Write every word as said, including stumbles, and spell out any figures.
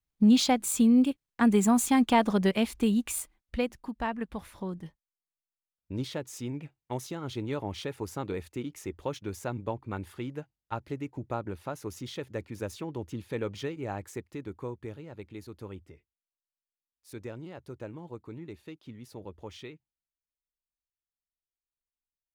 Nishad Singh, un des anciens cadres de F T X, plaide coupable pour fraude. Nishad Singh, ancien ingénieur en chef au sein de F T X et proche de Sam Bankman-Fried, a plaidé coupable face aux six chefs d'accusation dont il fait l'objet et a accepté de coopérer avec les autorités. Ce dernier a totalement reconnu les faits qui lui sont reprochés,